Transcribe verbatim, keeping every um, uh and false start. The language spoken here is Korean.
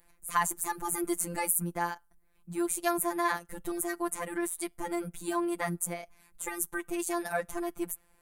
사십삼 퍼센트 증가했습니다. 뉴욕시경 산하 교통사고 자료를 수집하는 비영리 단체 Transportation Alternatives